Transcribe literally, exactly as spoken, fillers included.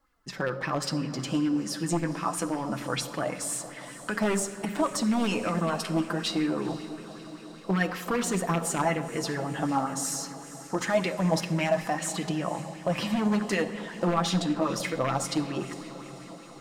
for Palestinian detainees was even possible in the first place. Because it felt to me over the last week or two like forces outside of Israel and Hamas were trying to almost manifest a deal. Like if you looked at the Washington Post for the last two weeks,